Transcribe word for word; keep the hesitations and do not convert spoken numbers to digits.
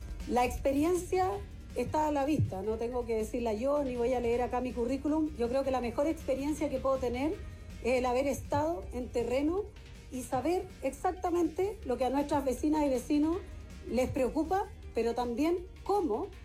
La experiencia está a la vista, no tengo que decirla yo, ni voy a leer acá mi currículum. Yo creo que la mejor experiencia que puedo tener es el haber estado en terreno y saber exactamente lo que a nuestras vecinas y vecinos les preocupa, pero también cómo